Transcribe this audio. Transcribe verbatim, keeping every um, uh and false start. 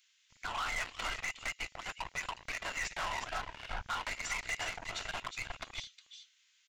No hay actualmente ninguna copia completa de esta obra, aunque existen algunos fragmentos.